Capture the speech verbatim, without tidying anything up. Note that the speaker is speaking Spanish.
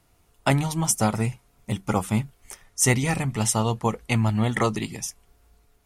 Años más tarde, el Prof. sería reemplazado por Emanuel Rodríguez.